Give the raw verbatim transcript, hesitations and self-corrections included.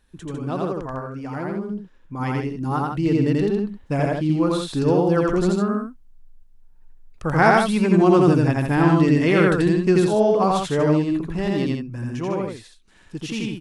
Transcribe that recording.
to another part of the island, might it not be admitted that he was still their prisoner? Perhaps even one of them had found in Ayrton his old Australian companion, Ben Joyce, the chief